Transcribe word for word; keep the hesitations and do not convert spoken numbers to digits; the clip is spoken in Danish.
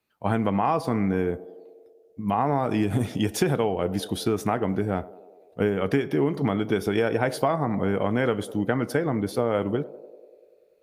Og han var meget sådan, øh, meget, meget irriteret over, at vi skulle sidde og snakke om det her. Øh, og det, det undrer mig lidt. Altså, jeg, jeg har ikke svaret ham, og Nader, hvis du gerne vil tale om det, så er du vel.